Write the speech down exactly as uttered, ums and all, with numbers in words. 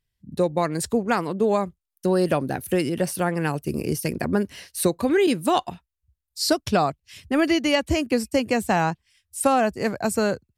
då barnen i skolan. Och då, då är de där, för restaurangen och allting är stängda. Men så kommer det ju vara. Såklart. Nej, men det är det jag tänker. Så tänker jag så här, för att, alltså,